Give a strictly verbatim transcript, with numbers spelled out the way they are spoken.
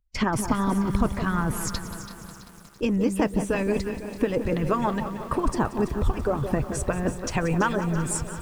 Taos Farm Podcast. In this episode, Philip and Yvonne caught up with polygraph expert Terry Mullins.